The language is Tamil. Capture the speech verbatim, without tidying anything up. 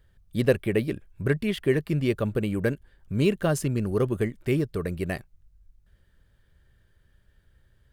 இதற்கிடையில், பிரிட்டிஷ் கிழக்கிந்திய கம்பெனியுடன் மீர் காசிமின் உறவுகள் தேயத் தொடங்கின.